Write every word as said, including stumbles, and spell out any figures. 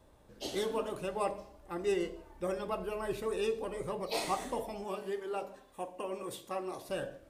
এই পদক্ষেপত আমি ধন্যবাদ জনাইছোঁ। এই পদক্ষেপত সত্ৰসমূহৰ যিবিলাক সত্ৰ অনুষ্ঠান আছে